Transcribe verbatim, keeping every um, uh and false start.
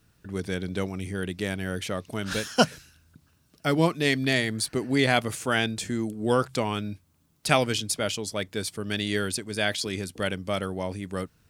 with it and don't want to hear it again, Eric Shaw Quinn. But I won't name names, but we have a friend who worked on television specials like this for many years. It was actually his bread and butter while he wrote